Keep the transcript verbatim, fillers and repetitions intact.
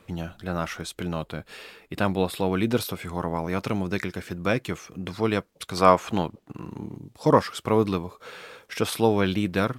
для нашої спільноти. І там було слово лідерство фігурувало. Я отримав декілька фідбеків, доволі, я б сказав, ну, хороших, справедливих, що слово лідер